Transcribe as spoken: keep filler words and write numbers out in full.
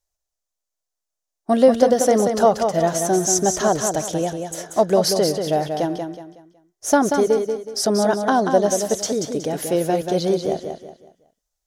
Hon lutade sig mot takterrassens metallstaket och blåste ut röken. Samtidigt som några alldeles för tidiga fyrverkerier